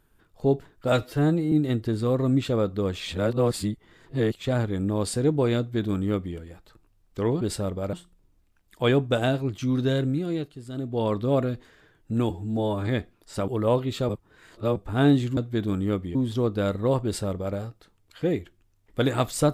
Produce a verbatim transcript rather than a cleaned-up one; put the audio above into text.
خب قطعا این انتظار را می شود داشت. شهرداری شهر ناصره باید به دنیا بیاید. درست به سر برست. آیا به عقل جور در می آید که زن باردار نه ماهه سبلاغی شود و پنج روز به دنیا بیاید روز را در راه به سر برد؟ خیر. ولی هفتصد